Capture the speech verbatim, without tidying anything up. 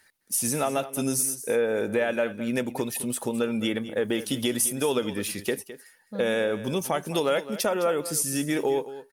Sizin anlattığınız e, değerler yine bu konuştuğumuz konuların diyelim e, belki gerisinde olabilir şirket. E, bunun farkında olarak mı çağırıyorlar yoksa sizi bir o